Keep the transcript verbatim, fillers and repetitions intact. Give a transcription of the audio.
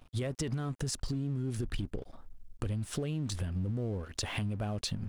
Yet did not this plea move the people, but inflamed them the more to hang about him,